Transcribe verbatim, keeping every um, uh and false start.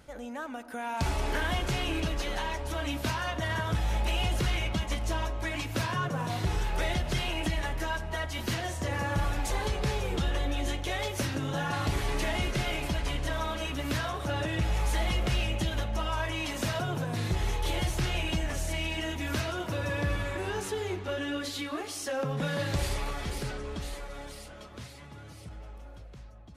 Not my crowd. nineteen, but you act twenty-five now. Being slick, but you talk pretty proud. Right? Ripped jeans in a cup that you just down. Take me, but the music ain't too loud. Trade takes, but you don't even know her. Save me till the party is over. Kiss me in the seat of your Rover. Real sweet, but I wish you were sober.